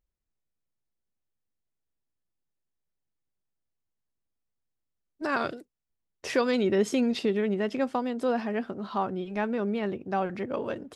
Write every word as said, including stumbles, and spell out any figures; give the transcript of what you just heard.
那说明你的兴趣就是你在这个方面做的还是很好，你应该没有面临到这个问题。